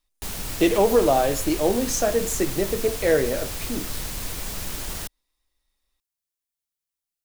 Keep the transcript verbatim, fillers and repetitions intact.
It overlies the only cited significant area of Putte.